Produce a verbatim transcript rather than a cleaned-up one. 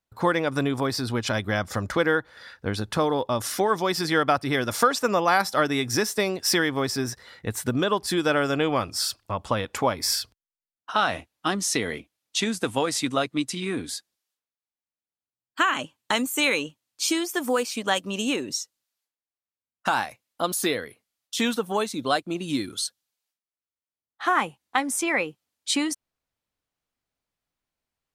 recording of the new voices, which I grabbed from Twitter. There's a total of four voices you're about to hear. The first and the last are the existing Siri voices. It's the middle two that are the new ones. I'll play it twice. Hi, I'm Siri. Choose the voice you'd like me to use. Hi, I'm Siri. Choose the voice you'd like me to use. Hi, I'm Siri. Choose the voice you'd like me to use. Hi, I'm Siri. Choose